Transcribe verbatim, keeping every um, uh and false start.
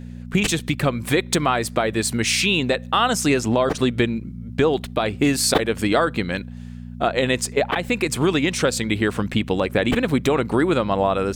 He's just become victimized by this machine that honestly has largely been built by his side of the argument. Uh, and it's I think it's really interesting to hear from people like that, even if we don't agree with them on a lot of this.